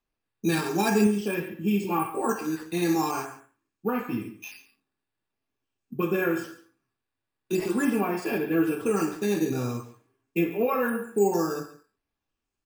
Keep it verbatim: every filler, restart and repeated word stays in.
Now, why didn't he say he's my fortress and my refuge? But there's, it's the reason why he said it. There's a clear understanding of, in order for